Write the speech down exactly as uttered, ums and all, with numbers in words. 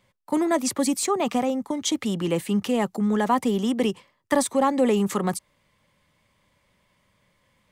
con una disposizione che era inconcepibile finché accumulavate i libri trascurando le informazioni.